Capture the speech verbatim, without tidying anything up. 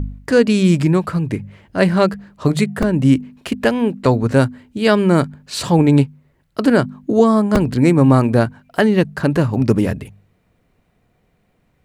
ꯀꯔꯤꯒꯤꯅꯣ ꯈꯪꯗꯦ, ꯑꯩꯍꯥꯛ ꯍꯧꯖꯤꯛꯀꯥꯟꯗꯤ ꯈꯤꯇꯪ ꯇꯧꯕꯗ ꯌꯥꯝꯅ ꯁꯥꯎꯅꯤꯡꯉꯤ ꯑꯗꯨꯅ ꯋꯥ ꯉꯥꯡꯗ꯭ꯔꯤꯉꯩ ꯃꯃꯥꯡꯗ ꯑꯅꯤꯔꯛ ꯈꯟꯊꯍꯧꯗꯕ ꯌꯥꯗꯦ꯫